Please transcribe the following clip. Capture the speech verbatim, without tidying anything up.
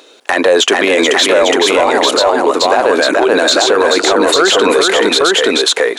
And as to being expelled with violence, that event would necessarily come first in this case.